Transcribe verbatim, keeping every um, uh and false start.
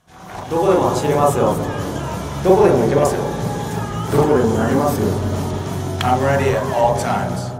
どこでも走れますよ。どこでも行けますよ。どこでもなりますよ。I'm ready at all times.